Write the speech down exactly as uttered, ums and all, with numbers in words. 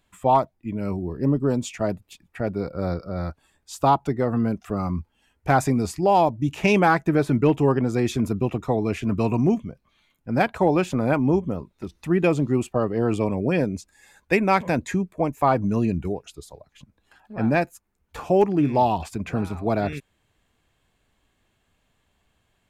fought, you know, who were immigrants, tried tried to uh, uh, stop the government from passing this law, became activists and built organizations and built a coalition and built a movement. And that coalition and that movement, the three dozen groups part of Arizona Wins, they knocked on two point five million doors this election. Wow. And that's totally lost in terms wow. of what actually